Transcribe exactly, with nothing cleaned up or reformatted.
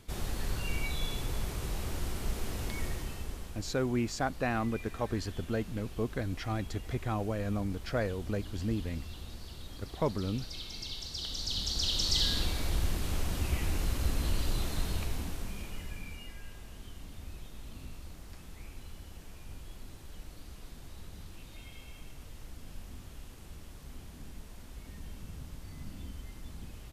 And so we sat down with the copies of the Blake notebook and tried to pick our way along the trail Blake was leaving. The problem